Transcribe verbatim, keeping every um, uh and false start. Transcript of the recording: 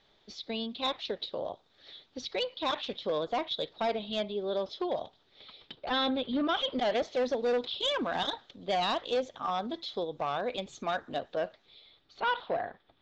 the screen capture tool. The screen capture tool is actually quite a handy little tool. Um, you might notice there's a little camera that is on the toolbar in Smart Notebook software.